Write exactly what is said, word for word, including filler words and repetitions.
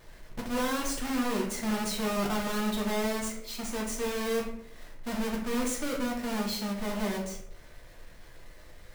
At last one night, Monsieur Armand Gervais, she said slowly, and with a graceful inclination of her head,